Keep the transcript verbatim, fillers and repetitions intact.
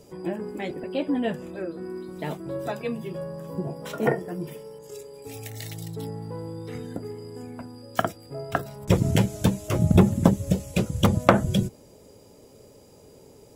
Ừ, mày phải kép nữa được. Ừ. Đâu. Và kem gì? Kép cầm.